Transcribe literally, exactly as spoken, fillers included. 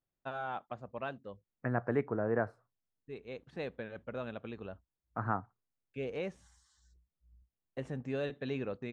ah, pasa por alto. En la película, dirás. Sí, eh, sí, pero, perdón, en la película. Ajá. Que es el sentido del peligro.